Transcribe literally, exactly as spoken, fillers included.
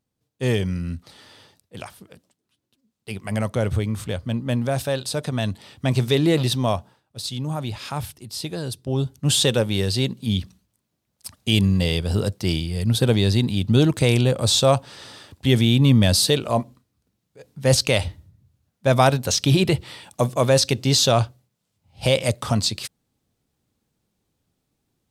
Øhm, eller man kan nok gøre det på ingen flere, men, men i hvert fald, så kan man, man kan vælge ligesom at, at sige, nu har vi haft et sikkerhedsbrud, nu sætter vi os ind i en, hvad hedder det, nu sætter vi os ind i et mødelokale, og så bliver vi enige med os selv om, hvad skal, hvad var det, der skete, og, og hvad skal det så have af konsekvenser?